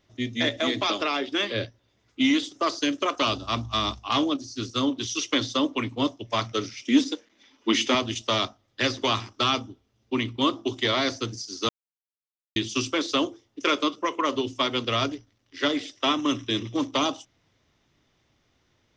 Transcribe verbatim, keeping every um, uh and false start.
de, de, é, é um para trás, né? É. E isso está sendo tratado. Há, há, há uma decisão de suspensão, por enquanto, por parte da Justiça. O Estado está resguardado, por enquanto, porque há essa decisão de suspensão. Entretanto, o procurador Fábio Andrade já está mantendo contatos